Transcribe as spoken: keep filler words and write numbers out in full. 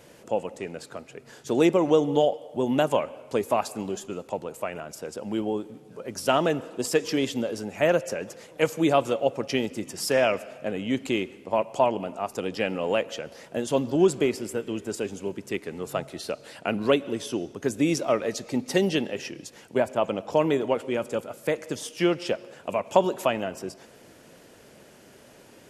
poverty in this country. So Labour will not, will never play fast and loose with the public finances, and we will examine the situation that is inherited if we have the opportunity to serve in a U K Parliament after a general election. And it's on those bases that those decisions will be taken. No, thank you, sir. And rightly so, because these are it's contingent issues. We have to have an economy that works. We have to have effective stewardship of our public finances.